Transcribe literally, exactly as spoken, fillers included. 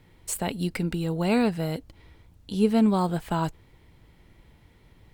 that you can be aware of it even while the thought